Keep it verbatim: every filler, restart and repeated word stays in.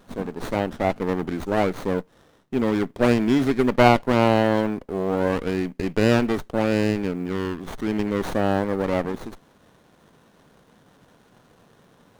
sort of the soundtrack of everybody's life. So, you know, you're playing music in the background, or a, a band is playing and you're streaming their song or whatever. So